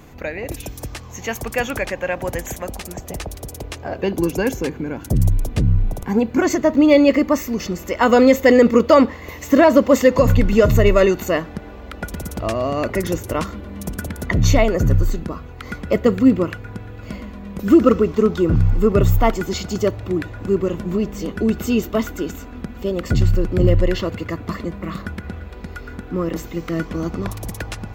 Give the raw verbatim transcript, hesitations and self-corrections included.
Проверишь? Сейчас покажу, как это работает в совокупности. Опять блуждаешь в своих мирах? Они просят от меня некой послушности, а во мне стальным прутом сразу после ковки бьется революция. А как же страх? Отчаянность — это судьба. Это выбор. Выбор быть другим. Выбор встать и защитить от пуль. Выбор выйти, уйти и спастись. Феникс чувствует нелепой решетки, как пахнет прах. Мой расплетает полотно.